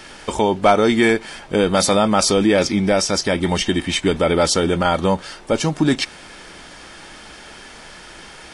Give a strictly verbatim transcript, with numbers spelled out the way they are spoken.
خب برای مثلا مسائلی از این دست هست که اگه مشکلی پیش بیاد برای وسایل مردم و چون پول